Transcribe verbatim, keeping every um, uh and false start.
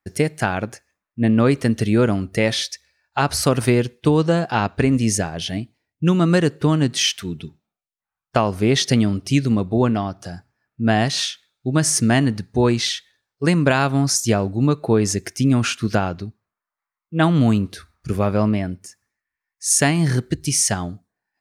até tarde, na noite anterior a um teste, a absorver toda a aprendizagem numa maratona de estudo. Talvez tenham tido uma boa nota, mas, uma semana depois, lembravam-se de alguma coisa que tinham estudado? Não muito, provavelmente. Sem repetição,